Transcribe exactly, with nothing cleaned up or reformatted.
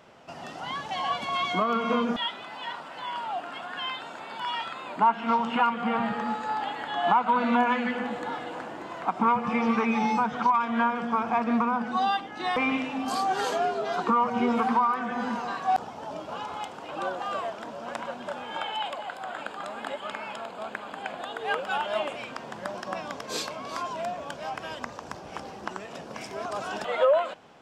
London national champion Madeline Merry approaching the first climb now for Edinburgh. Approaching the climb.